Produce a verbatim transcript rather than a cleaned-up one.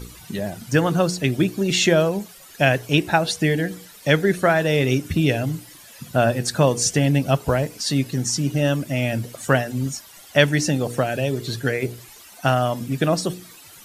Yeah. Dylan hosts a weekly show at Ape House Theater every Friday at eight p.m. Uh, it's called Standing Upright, so you can see him and friends every single Friday, which is great. Um, you can also